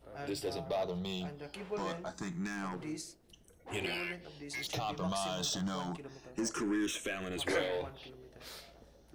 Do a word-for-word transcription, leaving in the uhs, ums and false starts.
And, this doesn't uh, bother me. But I think now, this, you know, he's compromised, you know, his career's failing as well.